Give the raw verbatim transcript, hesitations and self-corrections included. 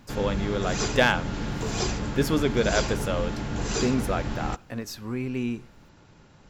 and you were like, damn, this was a good episode, things like that. And it's really